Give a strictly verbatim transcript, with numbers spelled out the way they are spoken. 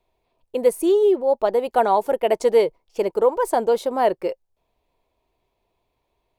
இந்த சிஇஓ பதவிக்கான ஆஃபர் கிடைச்சது எனக்கு ரொம்ப சந்தோஷமா இருக்கு.